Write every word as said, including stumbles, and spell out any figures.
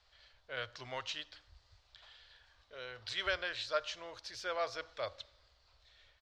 tlumočit. Dříve než začnu, chci se vás zeptat.